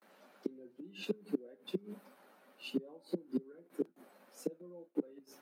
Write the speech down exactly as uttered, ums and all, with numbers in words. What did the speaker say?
In addition to acting, she also directed several plays